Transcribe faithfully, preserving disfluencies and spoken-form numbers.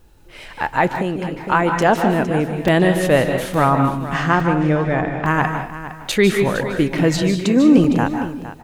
I think I definitely benefit from having yoga at Treefort because you do need that